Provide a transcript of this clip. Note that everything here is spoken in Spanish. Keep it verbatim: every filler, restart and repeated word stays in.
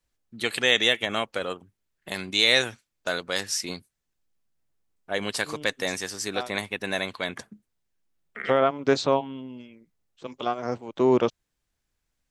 Yo creería que no, pero en diez tal vez sí. Hay mucha Mm, competencia, eso sí lo claro. tienes que tener en cuenta. Realmente son, son planes de futuro.